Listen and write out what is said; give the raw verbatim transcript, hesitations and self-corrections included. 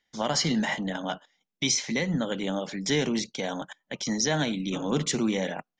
Ṣber-as i lmeḥna, d iseflan neɣli ɣef Lezzayer uzekka, akken za a yelli ur ttru ara.